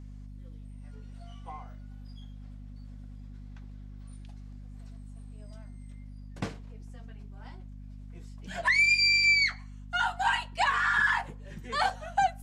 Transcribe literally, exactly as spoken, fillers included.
really heavy bar. Set the alarm. If somebody what? If, if